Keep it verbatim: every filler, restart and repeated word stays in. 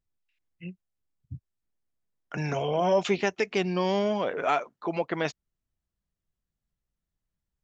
No, fíjate que no, ah, como que me